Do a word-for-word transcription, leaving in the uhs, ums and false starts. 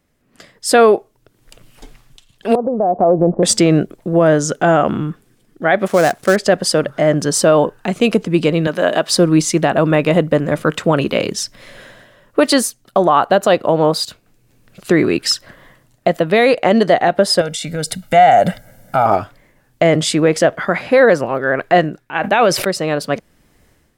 So one thing that I thought was interesting was um, right before that first episode ends. So I think at the beginning of the episode, we see that Omega had been there for twenty days, which is a lot. That's like almost three weeks. At the very end of the episode, she goes to bed. Uh-huh. And she wakes up. Her hair is longer. And, and I, that was the first thing I was like,